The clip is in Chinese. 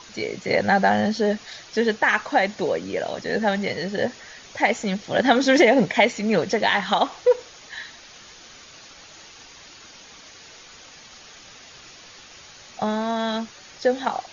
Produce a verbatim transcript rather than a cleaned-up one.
姐姐，那当然是就是大快朵颐了。我觉得他们简直是太幸福了，他们是不是也很开心有这个爱好？嗯，真好。